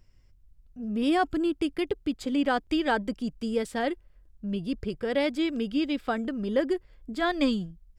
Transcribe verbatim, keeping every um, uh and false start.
में अपनी टिकट पिछली राती रद्द कीती ऐ, सर। मिगी फिकर ऐ जे मिगी रिफंड मिलग जां नेईं।